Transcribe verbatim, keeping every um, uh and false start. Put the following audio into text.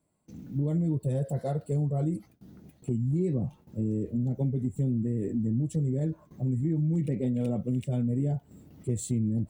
lugar me gustaría destacar que es un rally que lleva eh, una competición de, de mucho nivel a municipios muy pequeños de la provincia de Almería, que sin